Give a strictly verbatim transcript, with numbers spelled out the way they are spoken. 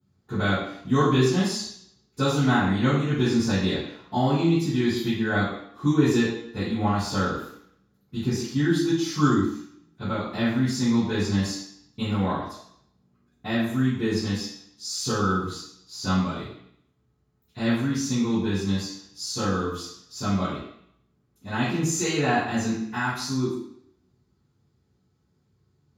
About your business, doesn't matter. You don't need a business idea. All you need to do is figure out who is it that you want to serve. Because here's the truth about every single business in the world. Every business serves somebody. Every single business serves somebody. And I can say that as an absolute